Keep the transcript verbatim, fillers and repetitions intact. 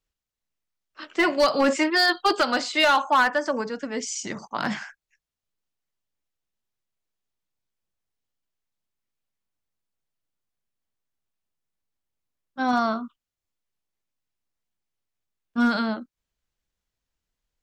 对，我我其实不怎么需要画，但是我就特别喜欢。嗯嗯嗯